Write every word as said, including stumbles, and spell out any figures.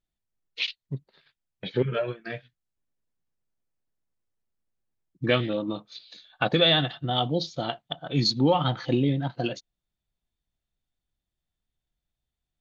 مشهور قوي هناك. جامده والله. هتبقى يعني احنا بص ع- اسبوع هنخليه من احلى